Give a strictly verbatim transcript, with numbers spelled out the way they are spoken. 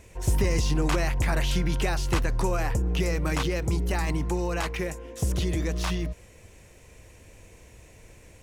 ステージの上から響かしてた声、ゲーマー家みたいに暴落、スキルがチープ